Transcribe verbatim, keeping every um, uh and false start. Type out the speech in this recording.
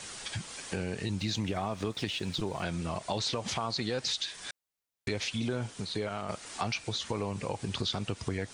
in diesem Jahr wirklich in so einer Auslaufphase jetzt. Sehr viele, sehr anspruchsvolle und auch interessante Projekte